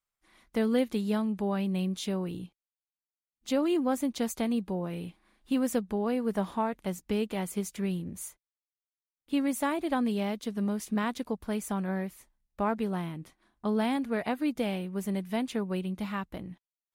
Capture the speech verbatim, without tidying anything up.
There lived a young boy named Joey. Joey wasn't just any boy, he was a boy with a heart as big as his dreams. He resided on the edge of the most magical place on Earth, Barbie Land, a land where every day was an adventure waiting to happen.